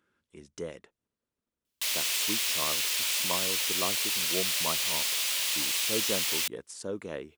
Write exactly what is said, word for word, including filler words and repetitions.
is dead. That sweet child who smiled, delighted and warmed my heart. He was so gentle, yet so gay,